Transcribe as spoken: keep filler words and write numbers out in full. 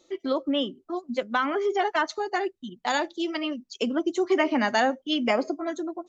লোক নেই তো। যে- বাংলাদেশে যারা কাজ করে তারা কি তারা কি মানে এগুলো কি চোখে দেখে না? তারা কি ব্যবস্থাপনার জন্য কোনো